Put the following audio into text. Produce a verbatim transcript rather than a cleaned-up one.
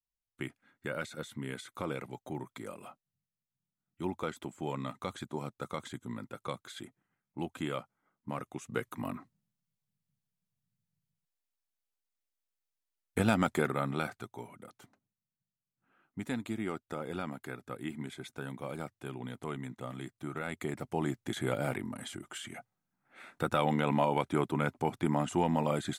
Lappi ja S S-mies Kalervo Kurkiala. Julkaistu vuonna kaksituhattakaksikymmentäkaksi. Lukija Markus Beckman. Elämäkerran lähtökohdat. Miten kirjoittaa elämäkerta ihmisestä, jonka ajatteluun ja toimintaan liittyy räikeitä poliittisia äärimmäisyyksiä? Tätä ongelmaa ovat joutuneet pohtimaan suomalaisista